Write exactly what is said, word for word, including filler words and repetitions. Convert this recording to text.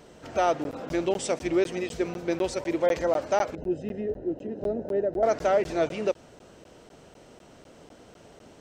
Mendonça Filho, o ex-ministro Mendonça Filho, vai relatar. Inclusive, eu estive falando com ele agora à tarde, na vinda